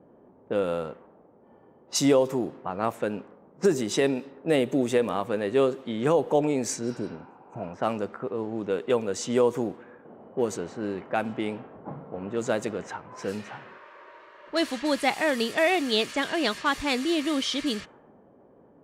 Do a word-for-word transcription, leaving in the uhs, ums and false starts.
的 C O 二 把它分，自己先内部先把它分类，就以后供应食品厂商的客户的用的 C O 二 或者是干冰，我们就在这个厂生产。卫福部在二零二二年将二氧化碳列入食品